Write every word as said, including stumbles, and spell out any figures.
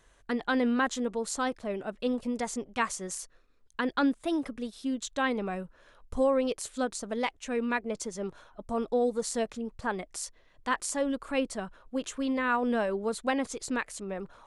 an unimaginable cyclone of incandescent gases, an unthinkably huge dynamo, pouring its floods of electromagnetism upon all the circling planets. That solar crater, which we now know was when at its maximum,